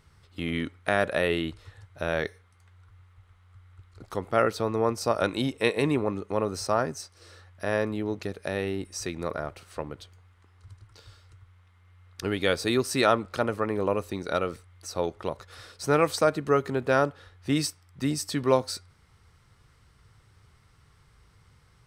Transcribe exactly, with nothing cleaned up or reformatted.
you add a uh, comparator on the one side, and e any one one of the sides, and you will get a signal out from it. There we go. So you'll see I'm kind of running a lot of things out of this whole clock. So now that I've slightly broken it down, these these two blocks